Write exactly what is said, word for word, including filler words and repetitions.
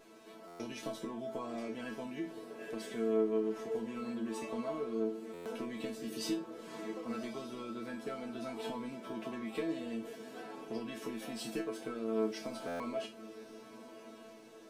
Aujourd'hui, je pense que le groupe a bien répondu, parce qu'il ne faut pas oublier le nombre de blessés qu'on a. Euh, tout le week-end, c'est difficile. On a des gosses de, de vingt et un, vingt-deux ans qui sont avec nous tous, tous les week-ends. Et aujourd'hui, il faut les féliciter parce que euh, je pense que le match